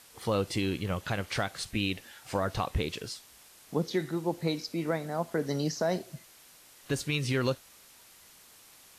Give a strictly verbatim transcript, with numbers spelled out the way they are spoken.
flow to, you know, kind of track speed for our top pages. What's your Google page speed right now for the new site? This means you're looking